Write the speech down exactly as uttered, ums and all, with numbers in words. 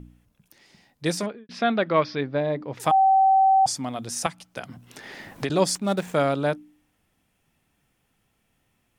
Det som utsända gav sig iväg och fann som man hade sagt den. Det lossnade fölet